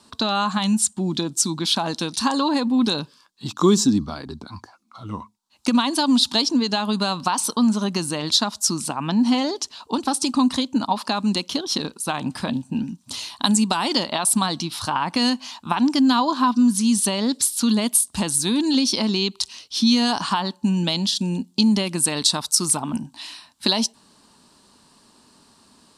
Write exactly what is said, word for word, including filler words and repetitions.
Doktor Heinz Bude zugeschaltet. Hallo, Herr Bude. Ich grüße Sie beide, danke. Hallo. Gemeinsam sprechen wir darüber, was unsere Gesellschaft zusammenhält und was die konkreten Aufgaben der Kirche sein könnten. An Sie beide erstmal die Frage, wann genau haben Sie selbst zuletzt persönlich erlebt, hier halten Menschen in der Gesellschaft zusammen? Vielleicht